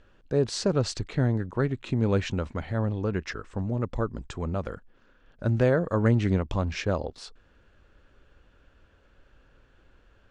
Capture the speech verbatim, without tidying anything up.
They had set us to carrying a great accumulation of Maharan literature from one apartment to another, and there arranging it upon shelves.